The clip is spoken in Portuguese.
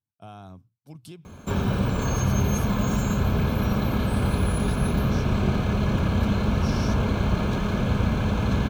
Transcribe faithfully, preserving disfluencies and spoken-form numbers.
Ah, porque...